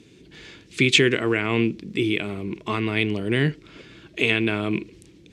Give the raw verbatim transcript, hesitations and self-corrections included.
featured around the um, online learner. And um,